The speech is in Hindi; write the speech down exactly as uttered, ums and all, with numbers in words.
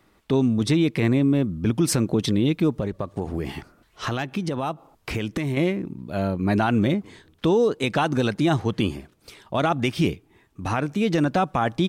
तो मुझे ये कहने में बिल्कुल संकोच नहीं है कि वो परिपक्व हुए हैं। हालांकि जब आप खेलते हैं मैदान में तो एक आध गलतियां होती हैं। और आप देखिए, भारतीय जनता पार्टी